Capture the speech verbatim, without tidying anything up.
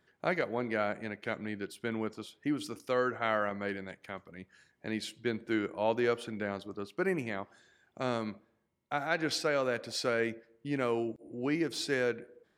I got one guy in a company that's been with us. He was the third hire I made in that company, and he's been through all the ups and downs with us. But anyhow, um, I, I just say all that to say, you know, we have said